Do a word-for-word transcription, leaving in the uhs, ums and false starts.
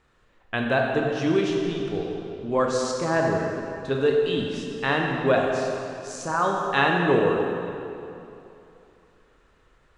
and that the Jewish people who are scattered to the east and west, south and north,